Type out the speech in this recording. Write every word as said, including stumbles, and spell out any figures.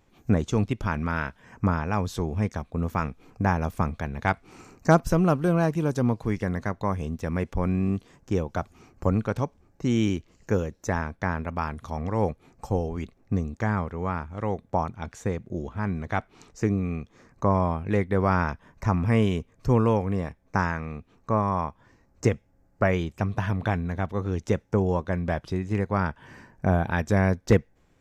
ในช่วงที่ผ่านมามาเล่าสู่ให้กับคุณผู้ฟังได้รับฟังกันนะครับครับสำหรับเรื่องแรกที่เราจะมาคุยกันนะครับก็เห็นจะไม่พ้นเกี่ยวกับผลกระทบที่เกิดจากการระบาดของโรคโควิด สิบเก้า หรือว่าโรคปอดอักเสบอู่ฮั่นนะครับซึ่งก็เรียกได้ว่าทำให้ทั่วโลกเนี่ยต่างก็เจ็บไปตามๆกันนะครับก็คือเจ็บตัวกันแบบที่เรียกว่าเอ่ออาจจะเจ็บ